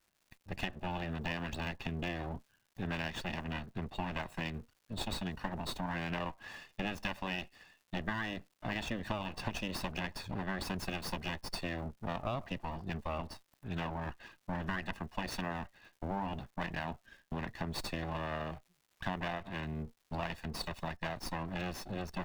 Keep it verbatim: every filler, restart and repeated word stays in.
the capability and the damage that it can do, and then actually having to employ that thing. It's just an incredible story. I know it is definitely a very, I guess you would call it a touchy subject, a very sensitive subject to uh, all people involved. You know, we're, we're in a very different place in our world right now when it comes to uh, combat and life and stuff like that. So it is, it is definitely